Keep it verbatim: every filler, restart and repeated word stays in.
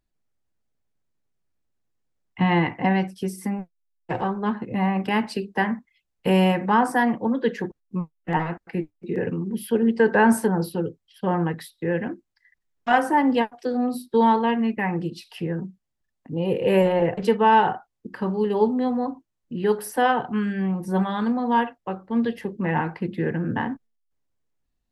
E, evet, kesin. Allah e, gerçekten e, bazen onu da çok merak ediyorum. Bu soruyu da ben sana sor- sormak istiyorum. Bazen yaptığımız dualar neden gecikiyor? Hani e, acaba kabul olmuyor mu? Yoksa hmm, zamanı mı var? Bak bunu da çok merak ediyorum ben.